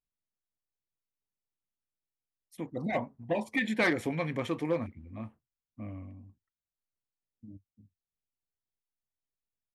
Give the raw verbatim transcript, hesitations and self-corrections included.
そうか、まあ、バスケ自体がそんなに場所取らないけどな。うん。うん。